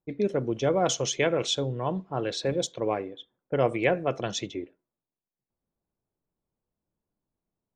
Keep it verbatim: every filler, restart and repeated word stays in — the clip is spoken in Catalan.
principi rebutjava associar el seu nom a les seves troballes, però aviat va transigir.